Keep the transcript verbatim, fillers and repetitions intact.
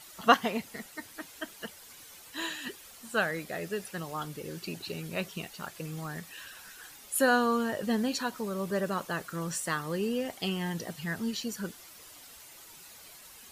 Fire. Sorry guys, it's been a long day of teaching. I can't talk anymore. So then they talk a little bit about that girl Sally, and apparently she's hooked